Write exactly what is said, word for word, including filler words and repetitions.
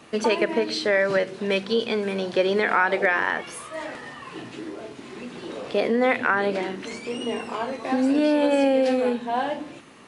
And take a picture with Mickey and Minnie getting their autographs. Getting their autographs. Getting their autographs. Yay! Give them a hug.